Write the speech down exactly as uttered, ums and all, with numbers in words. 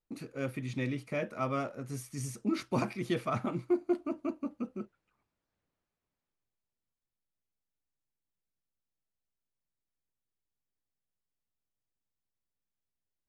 äh, für die Schnelligkeit, aber das, dieses unsportliche Fahren.